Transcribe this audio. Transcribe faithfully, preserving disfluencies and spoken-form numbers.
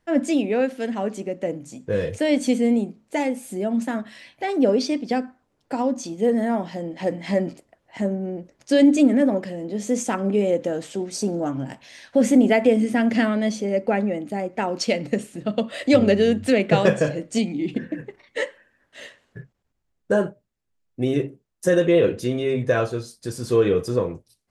他们寄语又会分好几个等级，对，所以其实你在使用上，但有一些比较高级，真的那种很很很很尊敬的那种，可能就是商业的书信往来，或是你在电视上看到那些官员在道歉的时候用的就是嗯。最高级的敬语。那你在那边有经历到，就是就是说有这种